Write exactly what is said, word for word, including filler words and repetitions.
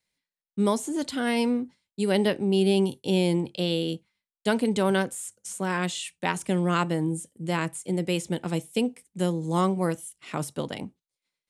Most of the time, you end up meeting in a Dunkin' Donuts slash Baskin Robbins that's in the basement of, I think, the Longworth house building.